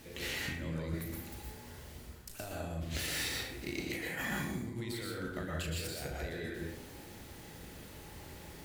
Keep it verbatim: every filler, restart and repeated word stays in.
You know, like, um, movies are, are just that. They're